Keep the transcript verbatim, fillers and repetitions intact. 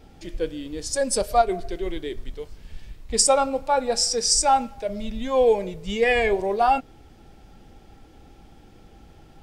cittadini e senza fare ulteriore debito, che saranno pari a sessanta milioni di euro l'anno